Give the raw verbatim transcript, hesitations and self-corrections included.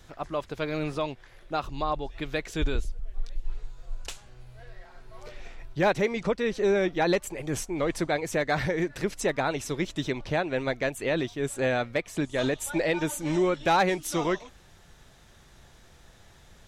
Ablauf der vergangenen Saison nach Marburg gewechselt ist. Ja, Tammy Kottig, äh, ja letzten Endes ein Neuzugang ist ja gar, trifft's ja gar nicht so richtig im Kern, wenn man ganz ehrlich ist. Er wechselt ja letzten Endes nur dahin zurück.